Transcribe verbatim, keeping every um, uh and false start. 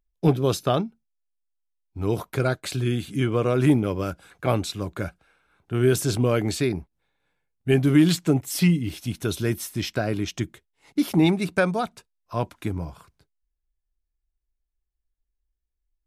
Und was dann? Noch kraxle ich überall hin, aber ganz locker. Du wirst es morgen sehen. Wenn du willst, dann zieh ich dich das letzte steile Stück. Ich nehm dich beim Wort. Abgemacht.